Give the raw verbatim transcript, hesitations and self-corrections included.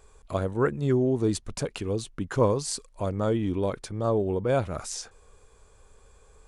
I have written you all these particulars because I know you like to know all about us.